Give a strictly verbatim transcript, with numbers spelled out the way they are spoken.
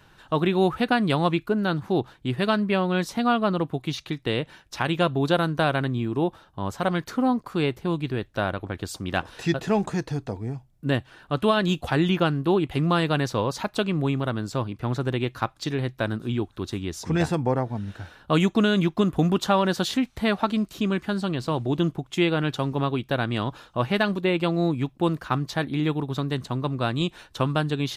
어, 그리고 회관 영업이 끝난 후 이 회관병을 생활관으로 복귀시킬 때 자리가 모자란다라는 이유로 어, 사람을 트렁크에 태우기도 했다라고 밝혔습니다. 뒤 트렁크에 태웠다고요? 네. 어, 또한 이 관리관도 이 백마회관에서 사적인 모임을 하면서 이 병사들에게 갑질을 했다는 의혹도 제기했습니다. 군에서 뭐라고 합니까? 어, 육군은 육군 본부 차원에서 실태 확인팀을 편성해서 모든 복지회관을 점검하고 있다라며 어, 해당 부대의 경우 육본 감찰 인력으로 구성된 점검관이 전반적인